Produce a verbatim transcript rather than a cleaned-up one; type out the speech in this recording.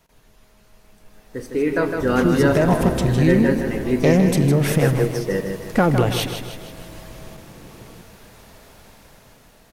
The state of Georgia benefit to you and to your family. God bless you.